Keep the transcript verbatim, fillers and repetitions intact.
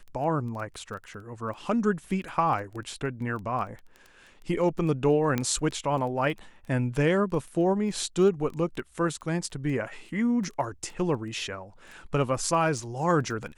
barn-like structure over a hundred feet high which stood nearby. He opened the door and switched on a light, and there before me stood what looked at first glance to be a huge artillery shell, but of a size larger than